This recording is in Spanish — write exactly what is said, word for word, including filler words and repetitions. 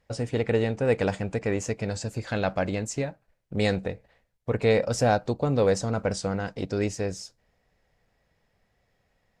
Soy fiel creyente de que la gente que dice que no se fija en la apariencia, miente. Porque, o sea, tú cuando ves a una persona y tú dices,